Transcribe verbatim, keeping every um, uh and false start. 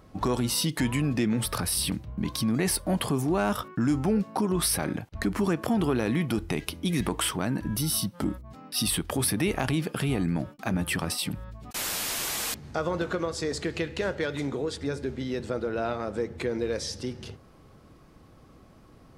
Encore ici que d'une démonstration, mais qui nous laisse entrevoir le bond colossal que pourrait prendre la ludothèque Xbox One d'ici peu, si ce procédé arrive réellement à maturation. Avant de commencer, est-ce que quelqu'un a perdu une grosse pièce de billet de vingt dollars avec un élastique?